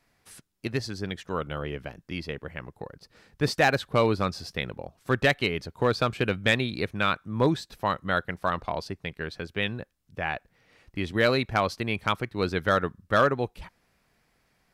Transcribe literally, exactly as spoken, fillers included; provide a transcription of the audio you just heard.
This is an extraordinary event, these Abraham Accords. The status quo is unsustainable. For decades, a core assumption of many, if not most, far- American foreign policy thinkers has been that the Israeli-Palestinian conflict was a verit- veritable ca-